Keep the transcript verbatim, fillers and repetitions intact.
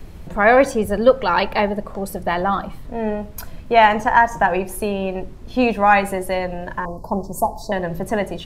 priorities look like over the course of their life. Mm. Yeah, and to add to that, we've seen huge rises in um, contraception and fertility